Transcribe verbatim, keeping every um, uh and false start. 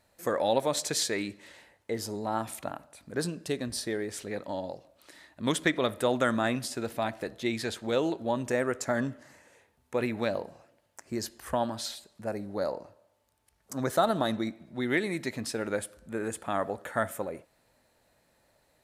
for all of us to see, is laughed at. It isn't taken seriously at all. And most people have dulled their minds to the fact that Jesus will one day return, but he will. He has promised that he will. And with that in mind, we, we really need to consider this, this parable carefully.